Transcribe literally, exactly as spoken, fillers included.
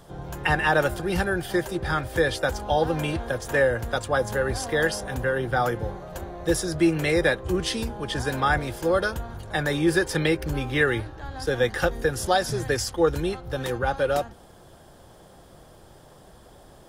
And out of a three hundred fifty pound fish, that's all the meat that's there. That's why it's very scarce and very valuable. This is being made at Uchi, which is in Miami, Florida, and they use it to make nigiri. So they cut thin slices, they score the meat, then they wrap it up.